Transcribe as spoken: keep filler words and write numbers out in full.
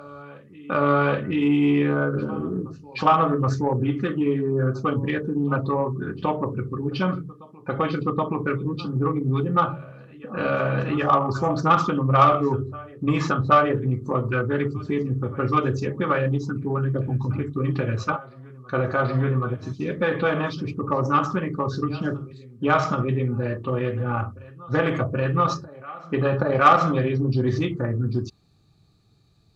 i članovima svoje obitelji, svojim prijateljima to toplo preporučam. Također to toplo preporučam i drugim ljudima. Ja u svom znanstvenom radu nisam savjetnik od velikih firmi koje proizvode cjepiva, ja nisam tu u nekakvom konfliktu interesa kada kažem ljudima da se cijepe. To je nešto što kao znanstvenik, kao stručnjak jasno vidim da je to jedna velika prednost i da je taj razmjer između rizika, između